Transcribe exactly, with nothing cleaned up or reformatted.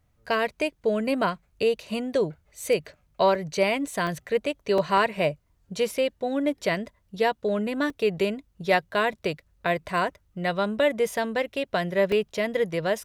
कार्तिक पूर्णिमा एक हिंदू, सिख और जैन सांस्कृतिक त्योहार है, जिसे पूर्णचंद या पूर्णिमा के दिन या कार्तिक अर्थात नवंबर दिसंबर के पंद्रहवें चंद्र दिवस